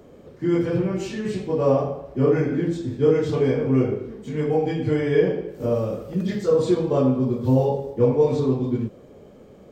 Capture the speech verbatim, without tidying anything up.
그 대통령 취임식보다 열흘, 열흘 전에 오늘 주님의 몸된 교회에 어, 임직자로 세움받는 분들 더 영광스러운 분들이